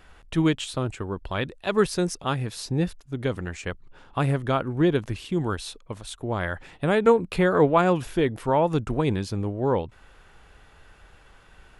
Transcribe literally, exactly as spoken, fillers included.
To which Sancho replied, "Ever since I have sniffed the governorship, I have got rid of the humorous of a squire, and I don't care a wild fig for all the duennas in the world."